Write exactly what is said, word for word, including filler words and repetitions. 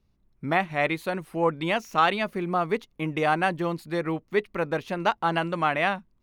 ਮੈਂ Harrison Ford ਦੀਆਂ ਸਾਰੀਆਂ ਫ਼ਿਲਮਾਂ ਵਿੱਚ ਇੰਡੀਆਨਾ ਜੋਨਸ ਦੇ ਰੂਪ ਵਿੱਚ ਪ੍ਰਦਰਸ਼ਨ ਦਾ ਆਨੰਦ ਮਾਣਿਆ।